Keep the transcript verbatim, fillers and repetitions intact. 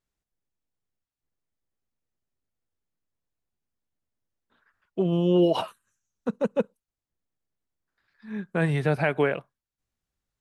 哇，那你这太贵了。